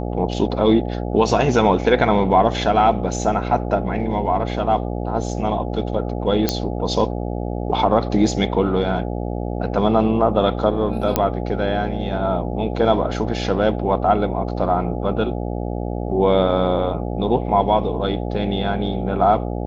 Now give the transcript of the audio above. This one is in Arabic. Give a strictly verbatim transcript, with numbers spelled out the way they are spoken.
مبسوط قوي. هو صحيح زي ما قلت لك انا ما بعرفش العب، بس انا حتى مع اني ما بعرفش العب كنت حاسس ان انا قضيت وقت كويس واتبسطت وحركت جسمي كله يعني. اتمنى ان انا اقدر اكرر ده بعد كده يعني. آه، ممكن ابقى اشوف الشباب واتعلم اكتر عن البدل، ونروح مع بعض قريب تاني يعني نلعب.